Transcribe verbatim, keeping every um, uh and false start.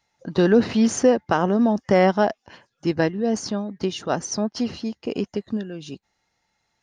de l'Office parlementaire d'évaluation des choix scientifiques et technologiques.